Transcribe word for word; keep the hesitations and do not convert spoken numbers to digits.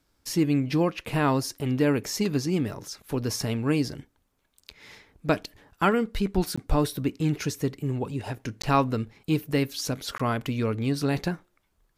receiving George Kau's and Derek Sivers emails for the same reason. But aren't people supposed to be interested in what you have to tell them if they've subscribed to your newsletter?